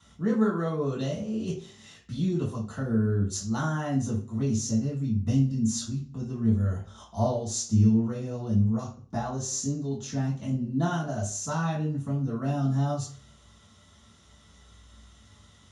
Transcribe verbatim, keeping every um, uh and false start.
River road, eh? Beautiful curves, lines of grace at every bend and sweep of the river, all steel rail and rock ballast, single track, and not a siding from the roundhouse